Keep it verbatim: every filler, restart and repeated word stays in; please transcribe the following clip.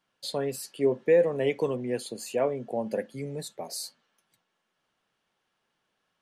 As organizações que operam na economia social encontram aqui um espaço.